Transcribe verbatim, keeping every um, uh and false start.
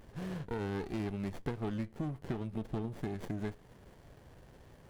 euh, et on espère l'écho sur notre C S Z.